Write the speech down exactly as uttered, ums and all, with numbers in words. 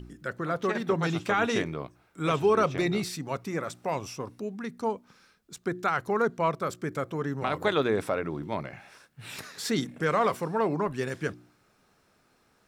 da quel lato certo, lì Domenicali lavora benissimo, attira sponsor, pubblico, spettacolo e porta spettatori nuovi. Ma quello deve fare lui, Mone. Sì, però la Formula uno viene più...